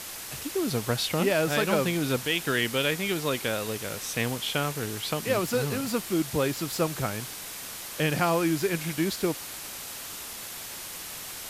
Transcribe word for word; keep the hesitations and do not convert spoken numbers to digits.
I think it was a restaurant. Yeah, it was I like don't a, think it was a bakery, but I think it was like a like a sandwich shop or something. Yeah, it was a it was a food place of some kind, and how he was introduced to a